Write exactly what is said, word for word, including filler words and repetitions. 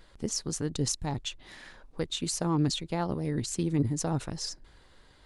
This was the dispatch which you saw Mister Galloway receive in his office.